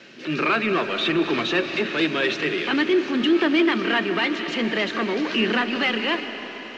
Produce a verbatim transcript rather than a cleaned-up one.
Ràdio Nova, cent u coma set F M estèreo. Emetent conjuntament amb Ràdio Valls, cent tres coma u i Ràdio Berga,